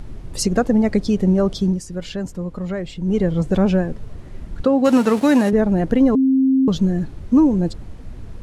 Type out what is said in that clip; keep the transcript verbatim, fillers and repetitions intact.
Всегда-то меня какие-то мелкие несовершенства в окружающем мире раздражают. Кто угодно другой, наверное, принял должное. Ну, значит...